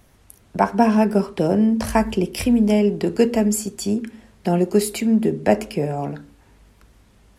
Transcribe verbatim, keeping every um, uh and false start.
Barbara Gordon traque les criminels de Gotham City dans le costume de Batgirl.